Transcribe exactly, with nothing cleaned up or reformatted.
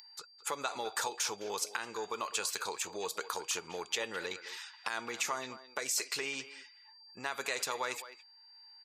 from that more culture wars angle, but not just the culture wars, but culture more generally. And we try and basically navigate our way